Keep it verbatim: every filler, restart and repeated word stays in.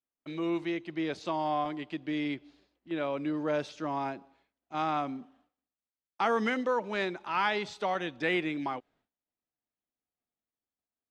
a movie, it could be a song, it could be, you know, a new restaurant. Um, I remember when I started dating my